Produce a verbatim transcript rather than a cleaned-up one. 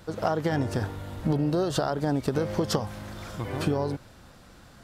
Organika. Bunda o'sha organikada po'choq, piyoz